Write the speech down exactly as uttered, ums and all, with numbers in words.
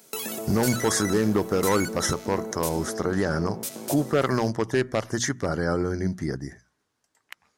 Non possedendo però il passaporto australiano, Cooper non poté partecipare alle Olimpiadi.